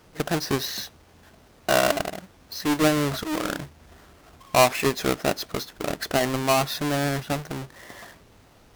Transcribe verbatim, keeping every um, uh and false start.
depends who's uh, seedlings or offshoots, or if that's supposed to be like sphagnum moss in there or something.